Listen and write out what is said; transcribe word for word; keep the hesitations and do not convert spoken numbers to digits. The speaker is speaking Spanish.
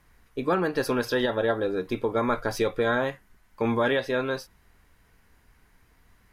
Igualmente es una estrella variable de tipo Gamma Cassiopeiae con variaciones